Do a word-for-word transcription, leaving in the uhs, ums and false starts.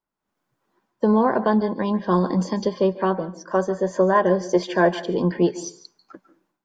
The more abundant rainfall in Santa Fe Province causes the Salados discharge to increase.